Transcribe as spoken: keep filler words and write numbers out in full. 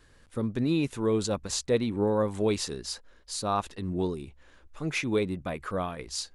From beneath rose up a steady roar of voices, soft and woolly, punctuated by cries.